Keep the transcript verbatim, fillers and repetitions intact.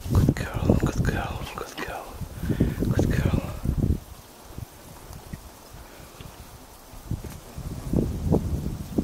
Good girl, good girl, good girl, good girl.